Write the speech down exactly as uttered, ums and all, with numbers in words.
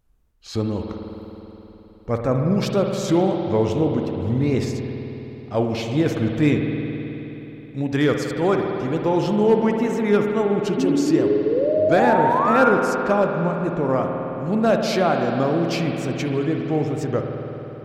Сынок, потому что все должно быть вместе. А уж если ты мудрец в Торе, тебе должно быть известно лучше, чем всем. Берех эрец кадма и Тора. Вначале научиться человек должен себя